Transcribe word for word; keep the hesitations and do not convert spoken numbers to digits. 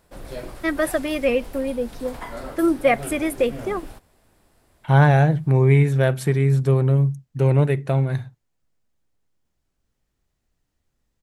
मैं बस अभी रेड टू ही देखी है। तुम वेब सीरीज देखते हो? हाँ यार, मूवीज वेब सीरीज दोनों दोनों देखता हूँ मैं।